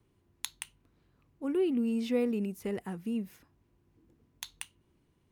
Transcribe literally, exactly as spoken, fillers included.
Olú ìlú Israel ni Tel Aviv.